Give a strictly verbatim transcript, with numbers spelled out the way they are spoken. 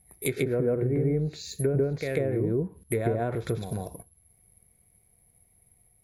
If your dreams don't scare you, they are too small.